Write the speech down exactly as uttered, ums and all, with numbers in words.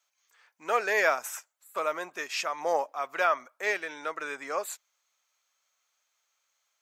No leas solamente llamó a Abraham él en el nombre de Dios,